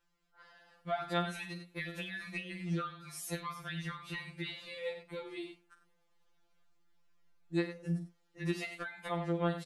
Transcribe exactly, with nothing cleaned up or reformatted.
Eu tenho três jogos, você gosta mais de jogos de R P G que eu vi. Deixa eu tentar um jogo antes.